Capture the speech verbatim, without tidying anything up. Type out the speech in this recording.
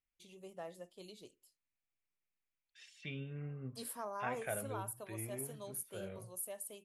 de verdade daquele jeito. Sim. E falar, Ai, ai, cara, se meu lasca, você Deus assinou do os termos, céu. você aceitou.